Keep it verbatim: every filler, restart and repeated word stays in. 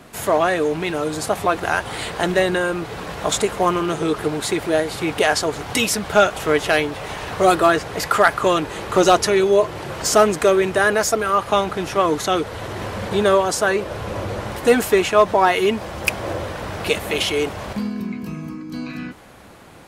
fry or minnows and stuff like that, and then um, I'll stick one on the hook and we'll see if we actually get ourselves a decent perch for a change. Alright guys, let's crack on, because I'll tell you what, the sun's going down, that's something I can't control. So, you know what I say, if them fish are biting, get fishing.